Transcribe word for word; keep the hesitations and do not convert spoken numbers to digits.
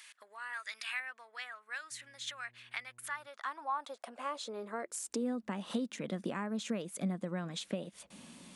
A wild and terrible wail rose from the shore and excited unwanted compassion in hearts steeled by hatred of the Irish race and of the Romish faith.